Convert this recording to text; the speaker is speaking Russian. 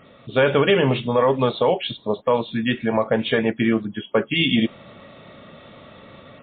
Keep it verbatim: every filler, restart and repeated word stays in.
За это время международное сообщество стало свидетелем окончания периода деспотии и